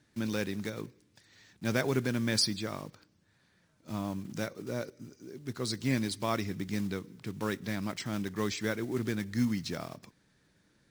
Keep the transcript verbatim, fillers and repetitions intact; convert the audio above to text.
and let him go. Now, that would have been a messy job. Um, that that because, again, his body had begun to, to break down. I'm not trying to gross you out. It would have been a gooey job.